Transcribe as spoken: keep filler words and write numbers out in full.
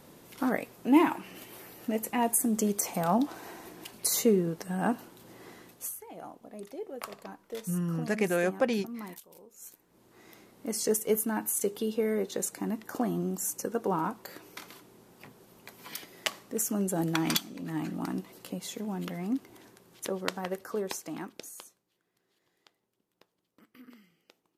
Alright, now let's add some detail to the sail. What I did was I got this clean stamp from Michaels. It's just, it's not sticky here, it just kind of clings to the block. This one's a nine ninety-nine one, in case you're wondering. It's over by the Clear Stamps.